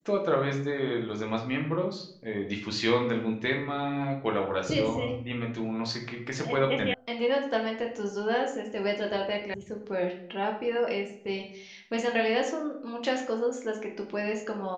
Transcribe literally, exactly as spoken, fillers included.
Tú a través de los demás miembros, eh, difusión de algún tema, Sí, sí. colaboración, dime tú, no sé, ¿qué qué se puede obtener? Entiendo, entiendo totalmente tus dudas. Este, voy a tratar de aclarar súper rápido. Este, pues en realidad son muchas cosas las que tú puedes como